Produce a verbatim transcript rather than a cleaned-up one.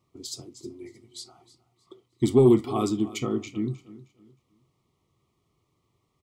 My side's the negative side. Because what would positive charge do?